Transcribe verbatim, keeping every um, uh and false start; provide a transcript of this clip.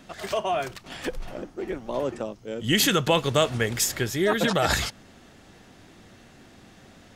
God. Freaking Molotov, man. You should have buckled up, Minx, because here's your body.